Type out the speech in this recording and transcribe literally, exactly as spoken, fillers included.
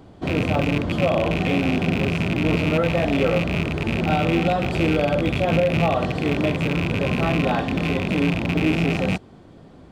twelve in North America and Europe. Uh, we like to, uh, we try very hard to make the, the time lag between the two releases